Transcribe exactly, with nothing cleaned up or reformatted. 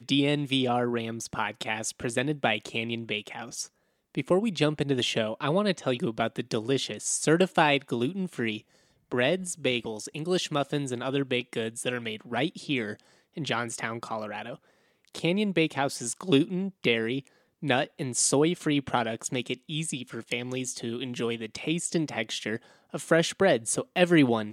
D N V R Rams podcast presented by Canyon Bakehouse. Before we jump into the show, I want to tell you about the delicious, certified gluten-free breads, bagels, English muffins, and other baked goods that are made right here in Johnstown, Colorado. Canyon Bakehouse's gluten, dairy, nut, and soy-free products make it easy for families to enjoy the taste and texture of fresh bread so everyone